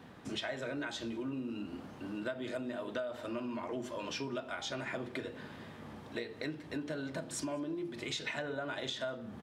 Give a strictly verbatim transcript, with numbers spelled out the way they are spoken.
مش عايز اغني عشان يقولوا ان ده بيغني او ده فنان معروف او مشهور، لا عشان انا حابب كده. انت انت اللي انت بتسمعه مني بتعيش الحاله اللي انا عايشها